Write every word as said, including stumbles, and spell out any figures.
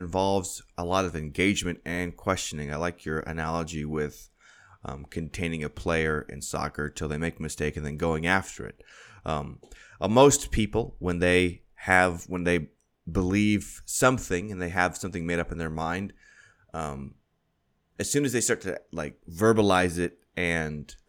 involves a lot of engagement and questioning. I like your analogy with um, containing a player in soccer till they make a mistake and then going after it. Um, uh, most people, when they have, when they believe something and they have something made up in their mind, um, as soon as they start to like verbalize it and